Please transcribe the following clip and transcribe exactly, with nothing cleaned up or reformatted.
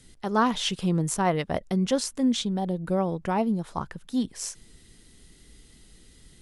At last she came inside of it, and just then she met a girl driving a flock of geese.